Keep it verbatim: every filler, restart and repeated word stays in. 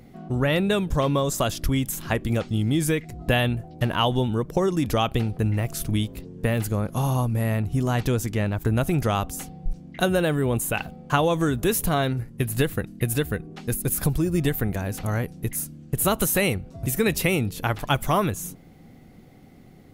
random promos slash tweets hyping up new music, then an album reportedly dropping the next week, fans going, oh man, he lied to us again after nothing drops, and then everyone's sad. However, this time it's different. It's different. It's, it's completely different, guys. All right, it's it's not the same. He's gonna change. I, I promise.